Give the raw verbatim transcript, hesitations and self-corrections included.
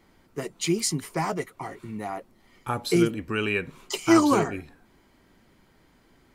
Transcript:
that Jason Fabok art in that. Absolutely brilliant. Killer. Absolutely.